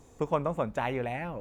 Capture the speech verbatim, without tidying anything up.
ทุกคนต้องสนใจอยู่แล้ว